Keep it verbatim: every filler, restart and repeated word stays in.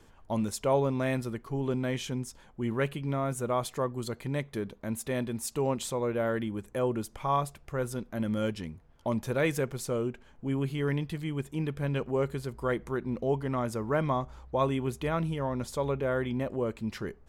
On the stolen lands of the Kulin nations, we recognise that our struggles are connected and stand in staunch solidarity with elders past, present and emerging. On today's episode, we will hear an interview with Independent Workers of Great Britain organiser Rema while he was down here on a solidarity networking trip.